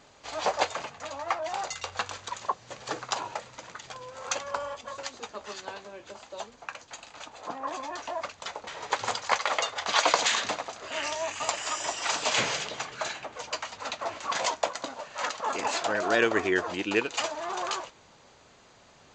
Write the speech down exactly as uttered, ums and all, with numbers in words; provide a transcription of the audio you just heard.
Şu kapının nerede hırcasın? Yes, right, right over here. You lit it?